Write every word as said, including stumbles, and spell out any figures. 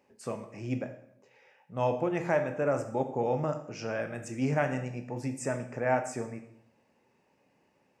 som hýbe. No ponechajme teraz bokom, že medzi vyhranenými pozíciami kreaciony